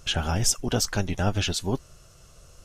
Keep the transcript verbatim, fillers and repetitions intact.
Reichs oder skandinavisches Wurzeln